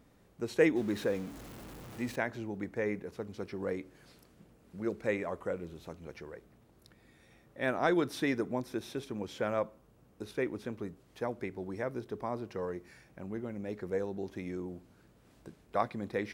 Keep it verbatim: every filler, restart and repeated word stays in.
The state will be saying, these taxes will be paid at such and such a rate. We'll pay our creditors at such and such a rate. And I would see that once this system was set up, the state would simply tell people, we have this depository and we're going to make available to you the documentation